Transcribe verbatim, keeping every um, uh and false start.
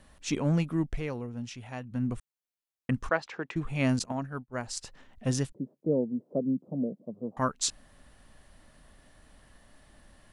She only grew paler than she had been before, and pressed her two hands on her breast as if to still the sudden tumult of her heart.